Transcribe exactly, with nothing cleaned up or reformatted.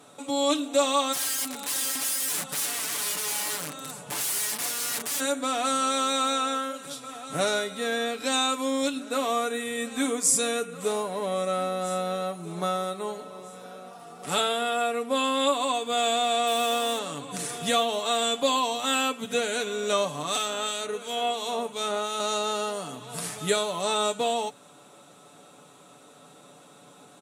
بلدان بخش اگه قبول داری دوست دارم منو اربابم یا ابا عبدالله اربابم یا ابا